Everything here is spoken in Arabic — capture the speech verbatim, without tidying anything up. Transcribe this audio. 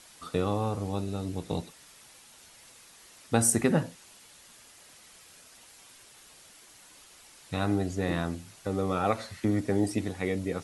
الخيار ولا البطاطا؟ بس كده؟ يا عم ازاي يا عم، انا ما اعرفش في فيتامين سي في الحاجات دي اصلا.